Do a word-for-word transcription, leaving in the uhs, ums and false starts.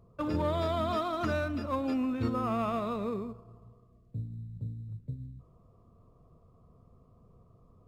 One and only love.